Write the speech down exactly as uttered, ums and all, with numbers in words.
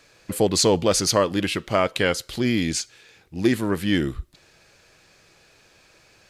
Fold the Soul, Bless His Heart Leadership Podcast. Please leave a review.